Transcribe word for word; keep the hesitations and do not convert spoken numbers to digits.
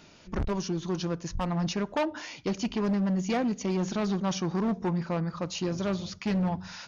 Продовжую узгоджувати з паном Гончаруком. Як тільки вони в мене з'являться, я зразу в нашу групу, Михайло Михайлович, я зразу скину